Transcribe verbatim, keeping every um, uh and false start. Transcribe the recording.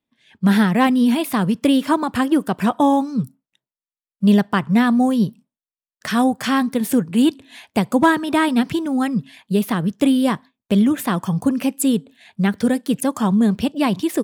มหาราณีให้สาวิตรีเข้ามาพักอยู่กับพระองค์นิลปัตหน้ามุ้ยเข้าข้างกันสุดฤทธิ์แต่ก็ว่าไม่ได้นะพี่นวลยายสาวิตรีอ่ะเป็นลูกสาวของคุณขจิตนักธุรกิจเจ้าของเมืองเพชรใหญ่ที่สุ